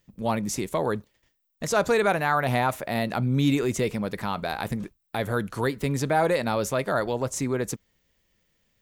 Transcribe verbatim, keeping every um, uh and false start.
wanting to see it forward. And so I played about an hour and a half and immediately taken with the combat. I think I've heard great things about it, and I was like, all right, well, let's see what it's about.